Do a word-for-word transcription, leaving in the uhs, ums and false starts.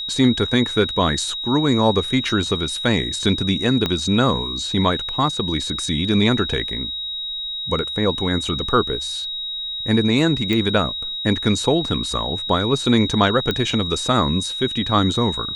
seemed to think that by screwing all the features of his face into the end of his nose he might possibly succeed in the undertaking. But it failed to answer the purpose, and in the end he gave it up and consoled himself by listening to my repetition of the sounds fifty times over.